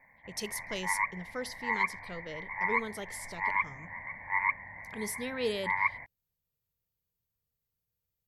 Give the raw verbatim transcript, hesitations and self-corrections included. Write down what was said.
It takes place in the first few months of COVID. Everyone's like stuck at home. And it's narrated